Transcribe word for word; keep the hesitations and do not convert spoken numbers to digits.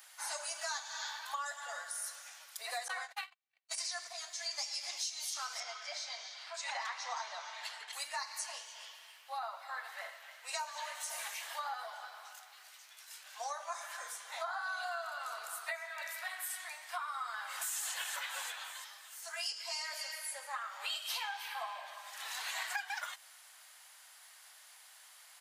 So we've got markers. You guys are This is your pantry that you can choose from in addition okay. to the actual item. We've got tape. Whoa, heard of it. We got more tape. Whoa. More markers. Whoa. Spare no expense, string cons. Three pairs of scissors. Be careful.